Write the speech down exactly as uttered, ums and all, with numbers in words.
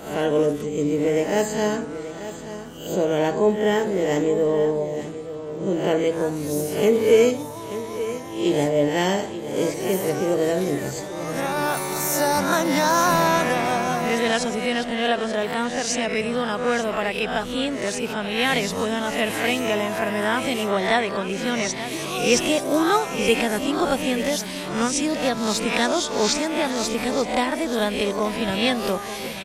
algo libre de casa, solo a la compra, me da miedo juntarme con gente y la verdad es que prefiero quedarme en casa. Desde la Asociación Española contra el Cáncer se ha pedido un acuerdo para que pacientes y familiares puedan hacer frente a la enfermedad en igualdad de condiciones. Y es que uno de cada cinco pacientes no han sido diagnosticados o se han diagnosticado tarde durante el confinamiento.